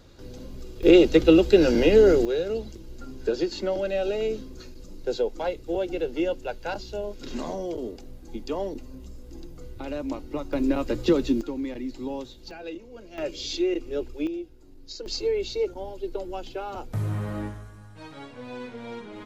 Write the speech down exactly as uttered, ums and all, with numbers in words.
Hey, take a look in the mirror, Will. Does it snow in L A? Does a white boy get a Via Placazo? No, he don't. I'd have my placa now that judge and told me all these laws. Charlie, you wouldn't have shit, milkweed. Some serious shit, Holmes, that don't wash off.